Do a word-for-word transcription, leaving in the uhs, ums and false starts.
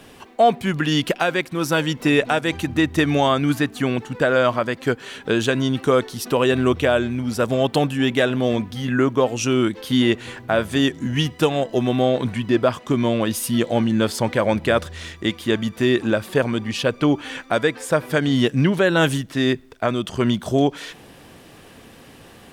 en public, avec nos invités, avec des témoins. Nous étions tout à l'heure avec euh, Janine Koch, historienne locale. Nous avons entendu également Guy Legorgeux, qui avait huit ans au moment du débarquement ici en dix-neuf cent quarante-quatre et qui habitait la ferme du château avec sa famille. Nouvelle invitée à notre micro.